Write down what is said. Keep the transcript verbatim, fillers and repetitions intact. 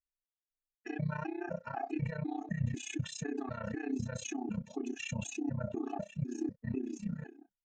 Emmanuel a également eu du succès dans la réalisation de productions cinématographiques et télévisuelles.